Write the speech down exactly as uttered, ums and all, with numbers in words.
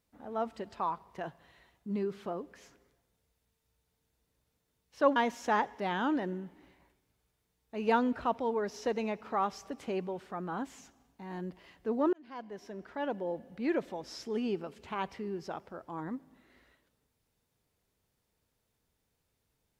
I love to talk to new folks. So I sat down, and a young couple were sitting across the table from us, and the woman had this incredible, beautiful sleeve of tattoos up her arm.